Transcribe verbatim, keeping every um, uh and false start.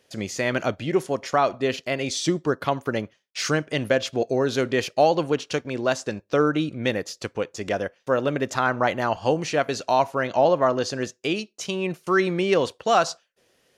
sesame salmon, a beautiful trout dish, and a super comforting shrimp and vegetable orzo dish, all of which took me less than thirty minutes to put together. For a limited time right now, Home Chef is offering all of our listeners eighteen free meals plus